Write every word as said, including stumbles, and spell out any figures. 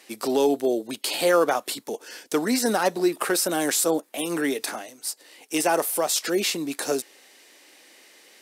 the global, we care about people. The reason I believe Chris and I are so angry at times is out of frustration, because